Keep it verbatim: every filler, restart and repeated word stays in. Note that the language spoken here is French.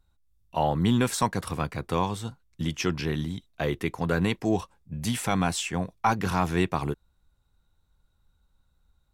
En mille neuf cent quatre-vingt-quatorze, Licio Gelli a été condamné pour diffamation aggravée par le